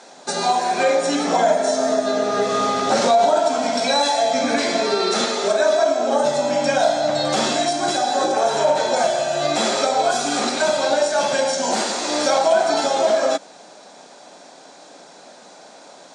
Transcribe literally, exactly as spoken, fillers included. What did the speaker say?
of creative words. And you are going to declare a decree. Whatever you want to be done, things which are not out of the way. You are going to declare financial breakthrough. You are going to promote the